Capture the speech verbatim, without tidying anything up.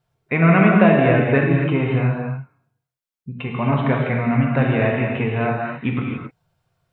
En una mentalidad de riqueza, que conozcas que en una mentalidad de riqueza y